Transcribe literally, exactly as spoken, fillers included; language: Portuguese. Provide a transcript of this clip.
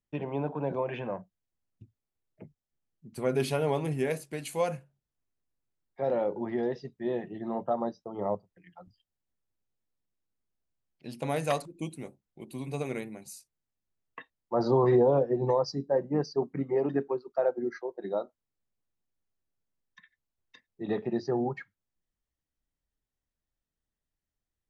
Termina com o negão original. Tu vai deixar meu mano Rian S P de fora. Cara, o Rian S P, ele não tá mais tão em alta, tá ligado? Ele tá mais alto que o Tuto, meu. O Tuto não tá tão grande, mas. Mas o Rian, ele não aceitaria ser o primeiro depois do cara abrir o show, tá ligado? Ele ia querer ser o último.